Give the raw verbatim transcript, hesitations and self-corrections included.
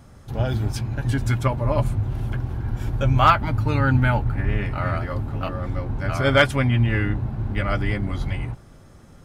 Just to top it off. The Mark McLuhan milk. Yeah, yeah, right. The old McLuhan milk. That's, right. That's when you knew, you know, the end was near.